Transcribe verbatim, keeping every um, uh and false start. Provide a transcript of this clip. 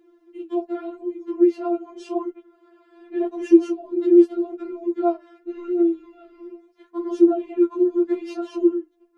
y toca el ruido brisado con sol. Mira con sus ojos entrevistador pregunta, ¿conoce una ligera color de gris azul?